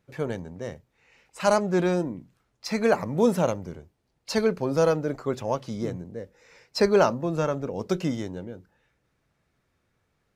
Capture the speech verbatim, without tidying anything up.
표현했는데, 사람들은 책을 안 본 사람들은 책을 본 사람들은 그걸 정확히 이해했는데 책을 안 본 사람들은 어떻게 이해했냐면